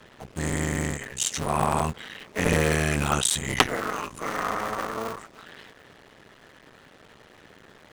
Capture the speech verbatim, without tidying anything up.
being strong in a seizure of